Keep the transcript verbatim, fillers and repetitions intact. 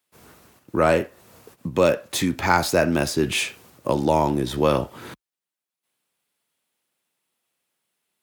right? But to pass that message along as well.